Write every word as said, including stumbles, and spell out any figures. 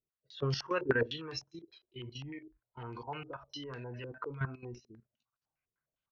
Son choix de la gymnastique est dû en grande partie à Nadia Comaneci.